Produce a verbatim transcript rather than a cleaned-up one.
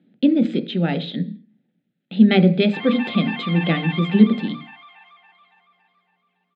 In this situation, he made a desperate attempt to regain his liberty.